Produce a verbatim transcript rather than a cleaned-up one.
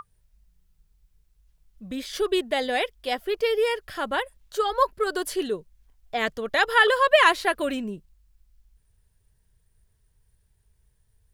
বিশ্ববিদ্যালয়ের ক্যাফেটেরিয়ার খাবার চমকপ্রদ ছিল। এতটা ভালো হবে আশা করিনি!